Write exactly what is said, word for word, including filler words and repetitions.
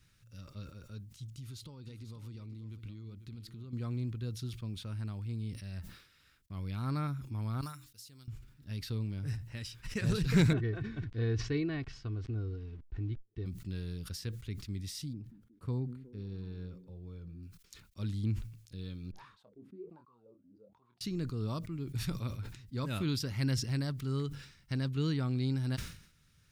Og, og, og de, de forstår ikke rigtig, hvorfor Yung Lean vil blive. Og det, man skal vide om Yung Lean på det her tidspunkt, så er han afhængig af marijuana. Marijuana? Hvad siger man? Jeg er ikke så ung mere. Hash. Hash. Okay. Uh, Xanax, som er sådan noget uh, panikdæmpende, receptpligtig medicin. Coke uh, og, um, og lean. Um, så profetien er gået i, oplø- og, i opfyldelse. Ja. Han, er, han, er blevet, han er blevet Yung Lean. Han er